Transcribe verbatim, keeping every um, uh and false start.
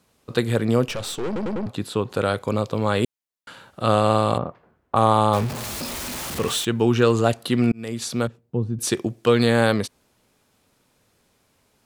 tak herního času, ti, co teda jako na to mají. Uh, a prostě bohužel zatím nejsme v pozici úplně,